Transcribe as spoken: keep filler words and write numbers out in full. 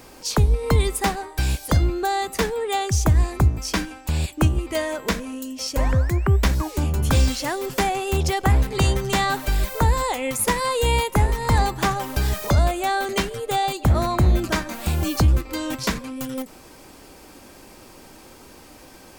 迟早怎么突然想起你的微笑？天上飞着百灵鸟，马儿撒野的跑，我要你的拥抱，你知不知？